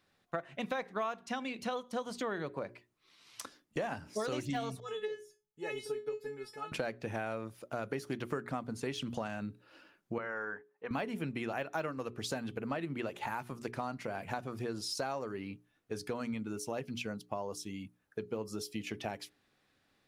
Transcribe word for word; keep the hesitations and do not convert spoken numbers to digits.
In fact, Rod, tell me, tell tell the story real quick. Yeah. Or at so least he, tell us what it is. Yeah, so he built into his contract to have uh, basically a deferred compensation plan where it might even be, I, I don't know the percentage, but it might even be like half of the contract, half of his salary is going into this life insurance policy that builds this future tax